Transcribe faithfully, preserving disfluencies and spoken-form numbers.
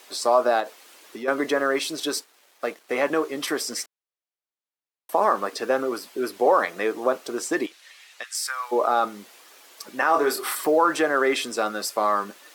saw that the younger generations just, like, they had no interest in farm. Like, to them, it was it was boring. They went to the city. And so um, now there's four generations on this farm,